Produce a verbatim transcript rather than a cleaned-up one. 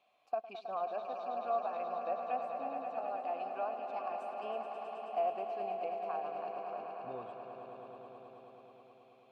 تا پیشنهاداتتون رو برای ما بفرستین تا در این راهی که هستیم بتونیم بهتر عمل کنیم.